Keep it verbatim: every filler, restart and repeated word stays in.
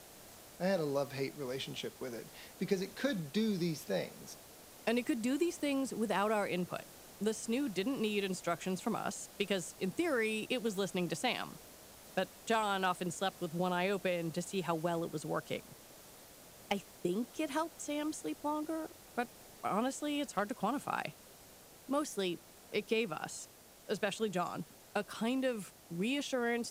I had a love-hate relationship with it, because it could do these things. And it could do these things without our input. The S N U didn't need instructions from us, because, in theory, it was listening to Sam. But John often slept with one eye open to see how well it was working. I think it helped Sam sleep longer, but honestly, it's hard to quantify. Mostly, it gave us, especially John, a kind of reassurance